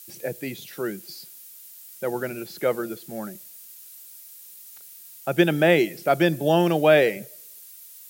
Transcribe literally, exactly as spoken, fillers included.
at these truths that we're going to discover this morning. I've been amazed. I've been blown away